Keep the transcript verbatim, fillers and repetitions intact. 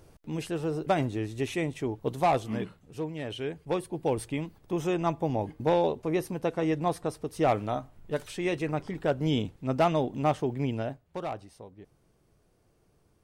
Myślę, że będzie z dziesięciu odważnych żołnierzy w Wojsku Polskim, którzy nam pomogą. Bo powiedzmy taka jednostka specjalna, jak przyjedzie na kilka dni na daną naszą gminę, poradzi sobie.